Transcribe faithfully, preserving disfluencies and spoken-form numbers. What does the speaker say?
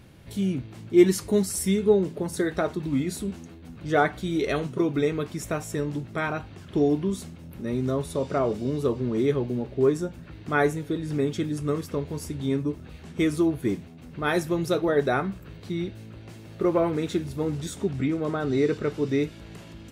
que eles consigam consertar tudo isso, já que é um problema que está sendo para todos, né, e não só para alguns, algum erro, alguma coisa, mas infelizmente eles não estão conseguindo resolver. Mas vamos aguardar que provavelmente eles vão descobrir uma maneira para poder